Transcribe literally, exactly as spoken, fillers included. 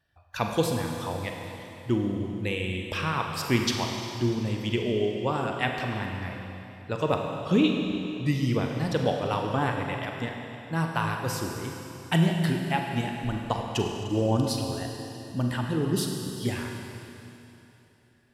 คำโฆษณาของเขาเนี่ยดูในภาพสกรีนช็อตดูในวิดีโอว่าแอปทำงานยังไงแล้วก็แบบเฮ้ยดีว่ะน่าจะบอกกับเรามากเลยเนี่ยแอปเนี่ยหน้าตาก็สวยอันนี้คือแอปเนี่ยมันตอบโจทย์ wants เราแล้วมันทำให้เรารู้สึกอยาก